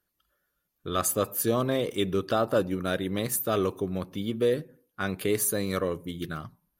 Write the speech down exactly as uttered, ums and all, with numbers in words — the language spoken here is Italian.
La stazione è dotata di una rimessa locomotive, anch'essa in rovina.